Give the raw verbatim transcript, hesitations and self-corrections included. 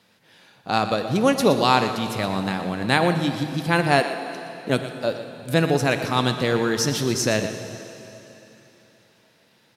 Uh, but he went into a lot of detail on that one. And that one, he, he, he kind of had, you know, uh, Venables had a comment there where he essentially said,